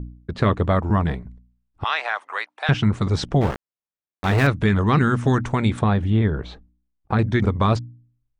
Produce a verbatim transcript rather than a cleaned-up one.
to talk about running. I have great passion for the sport. I have been a runner for twenty-five years. I do the bus,